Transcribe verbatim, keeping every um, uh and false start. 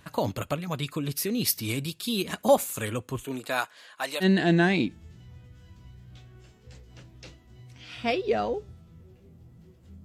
la compra, parliamo dei collezionisti e di chi offre l'opportunità agli artisti. A night. Hey yo.